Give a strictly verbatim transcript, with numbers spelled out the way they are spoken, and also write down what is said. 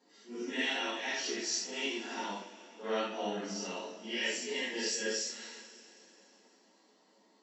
With that, I'll actually explain how run poll result. You guys can't miss this.